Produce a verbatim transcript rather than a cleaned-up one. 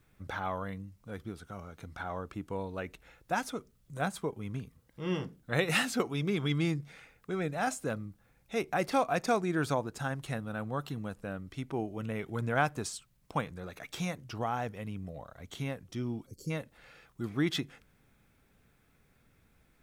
empowering. Like people's like, oh, I can empower people. Like that's what that's what we mean, mm. right? That's what we mean. We mean we mean ask them. Hey, I tell I tell leaders all the time, Ken, when I'm working with them, people when they when they're at this point, and they're like, I can't drive anymore. I can't do. I can't. We're reaching.